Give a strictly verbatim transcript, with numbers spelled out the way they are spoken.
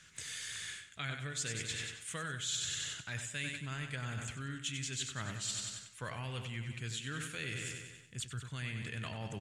All right, verse eight. First, I thank my God through Jesus Christ for all of you, because your faith is proclaimed in all the